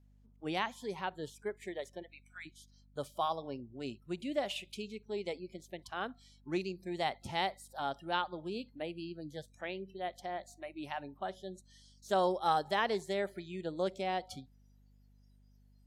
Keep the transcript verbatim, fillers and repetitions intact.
we actually have the scripture that's going to be preached the following week. We do that strategically that you can spend time reading through that text uh, throughout the week, maybe even just praying through that text, maybe having questions. So uh, that is there for you to look at, to